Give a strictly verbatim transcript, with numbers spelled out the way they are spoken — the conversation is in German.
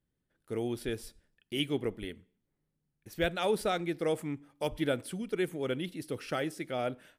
Großes Ego-Problem. Es werden Aussagen getroffen, ob die dann zutreffen oder nicht, ist doch scheißegal.